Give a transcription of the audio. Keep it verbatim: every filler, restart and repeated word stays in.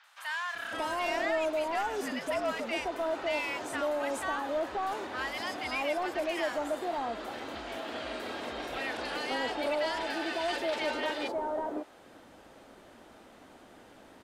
Adelante, Leire, cuando quieras. Cuando quieras. Bueno, bueno,